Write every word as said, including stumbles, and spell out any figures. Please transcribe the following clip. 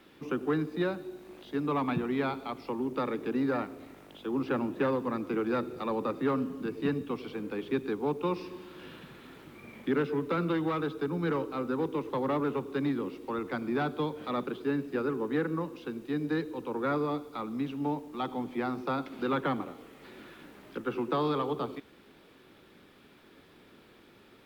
Consecuencia, siendo la mayoría absoluta requerida, según se ha anunciado con anterioridad a la votación, de ciento sesenta y siete votos, y resultando igual este número al de votos favorables obtenidos por el candidato a la presidencia del Gobierno, se entiende otorgada al mismo la confianza de la Cámara. El resultado de la votación.